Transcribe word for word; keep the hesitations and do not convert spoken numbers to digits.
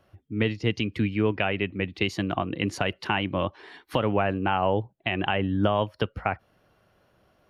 meditating to your guided meditation on Insight Timer for a while now, and I love the practice